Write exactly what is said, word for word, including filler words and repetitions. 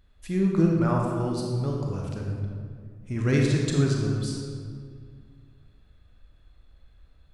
Few good mouthfuls of milk left in it. He raised it to his lips.